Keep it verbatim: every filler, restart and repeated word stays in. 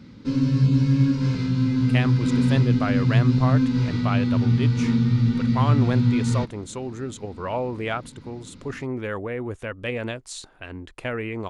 Camp was defended by a rampart and by a double ditch, but on went the assaulting soldiers over all the obstacles, pushing their way with their bayonets and carrying